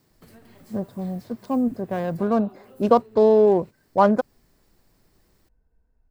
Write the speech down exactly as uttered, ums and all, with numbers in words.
네, 저는 추천드려요. 물론 이것도 완전